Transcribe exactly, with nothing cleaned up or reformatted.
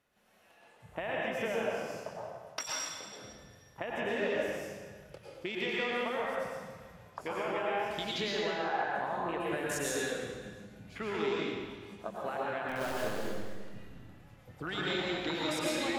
Head, he says. Heads it is. B J goes first. Good luck, guys. B J Ladd on the offensive. Truly a flat ground legend. Three major games.